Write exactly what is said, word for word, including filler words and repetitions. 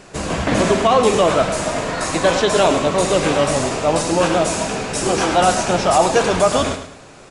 Подупал немного и торчит рама. Такого тоже не должно быть, потому что можно ну, стараться хорошо. А вот этот батут